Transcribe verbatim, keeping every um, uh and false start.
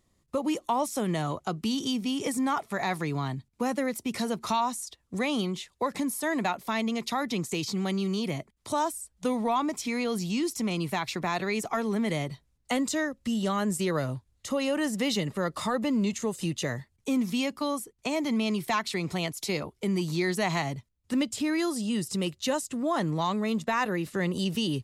But we also know a B E V is not for everyone, whether it's because of cost, range, or concern about finding a charging station when you need it. Plus, the raw materials used to manufacture batteries are limited. Enter Beyond Zero, Toyota's vision for a carbon-neutral future. In vehicles and in manufacturing plants, too, in the years ahead. The materials used to make just one long-range battery for an E V